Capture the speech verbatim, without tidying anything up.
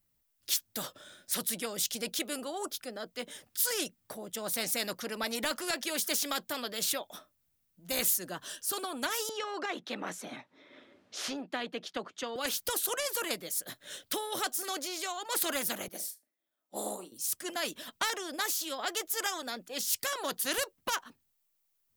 きっと卒業式で気分が大きくなってつい校長先生の車に落書きをしてしまったのでしょう。ですがその内容がいけません。身体的特徴は人それぞれです。頭髪の事情もそれぞれです。多い少ないあるなしをあげつらうなんてしかもつるっぱ。